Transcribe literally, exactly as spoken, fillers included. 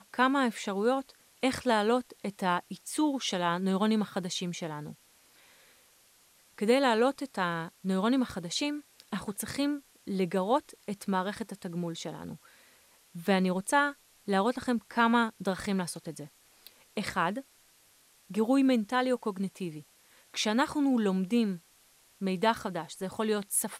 כמה אפשרויות איך להעלות את הייצור של הנוירונים החדשים שלנו. כדי להעלות את הנוירונים החדשים, אנחנו צריכים לגרות את מערכת התגמול שלנו. ואני רוצה להראות לכם כמה דרכים לעשות את זה. אחד, גירוי מנטלי או קוגניטיבי. כשאנחנו לומדים מידע חדש, זה יכול להיות